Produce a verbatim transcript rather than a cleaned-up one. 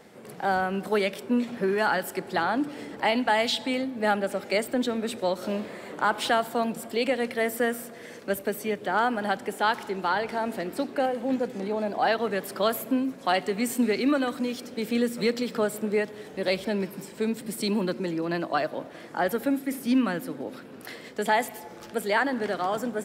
ähm, Projekten höher als geplant. Ein Beispiel, wir haben das auch gestern schon besprochen, Abschaffung des Pflegeregresses. Was passiert da? Man hat gesagt im Wahlkampf, ein Zucker, hundert Millionen Euro wird es kosten. Heute wissen wir immer noch nicht, wie viel es wirklich kosten wird. Wir rechnen mit fünfhundert bis siebenhundert Millionen Euro. Also fünf bis siebenmal so hoch. Das heißt, was lernen wir daraus und was